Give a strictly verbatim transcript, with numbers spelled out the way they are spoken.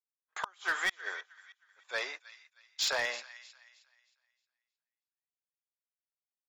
persevered in faith, saying,